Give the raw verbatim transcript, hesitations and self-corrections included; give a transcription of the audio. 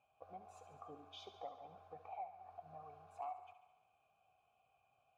Departments include shipbuilding, repair, and marine salvage.